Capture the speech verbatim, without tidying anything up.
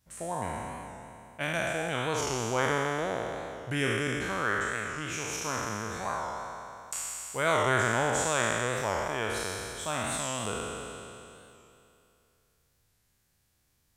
formula. And that formula was the way be of good courage, and he shall strengthen your heart. Well, there's an old saying that goes like this: same son that